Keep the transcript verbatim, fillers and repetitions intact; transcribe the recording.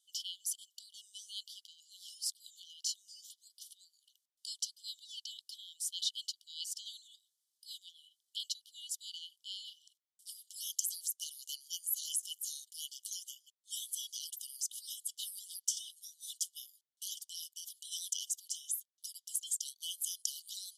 teams and thirty million people who use Grammarly to move work forward. Go to Grammarly.com slash enterprise to learn more. Grammarly, Enterprise Ready A I. Your brand deserves better than one-size-fits-all branded clothing. Lands End Outfitters provides apparel your team will want to wear. Backed by above and beyond expertise. Go to business dot lands end dot com